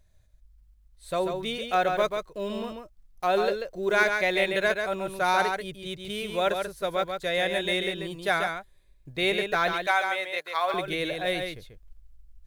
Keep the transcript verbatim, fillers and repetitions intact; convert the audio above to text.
Saudi अरबक उम्म अल कुरा कैलेंडरक अनुसार ई तिथि वर्षसभक चयन लेल नीचाँ देल तालिकामे देखाओल गेल अछि।